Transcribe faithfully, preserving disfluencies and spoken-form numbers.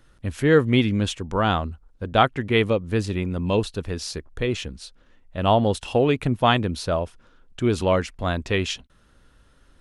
In fear of meeting Mister Brown, the doctor gave up visiting the most of his sick patients and almost wholly confined himself to his large plantation.